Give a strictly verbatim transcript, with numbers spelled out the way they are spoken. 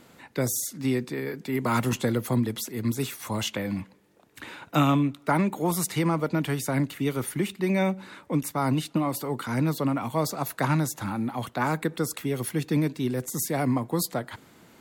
dass die, die, die Beratungsstelle vom L I B S eben sich vorstellen. Ähm, dann großes Thema wird natürlich sein queere Flüchtlinge, und zwar nicht nur aus der Ukraine, sondern auch aus Afghanistan. Auch da gibt es queere Flüchtlinge, die letztes Jahr im August, da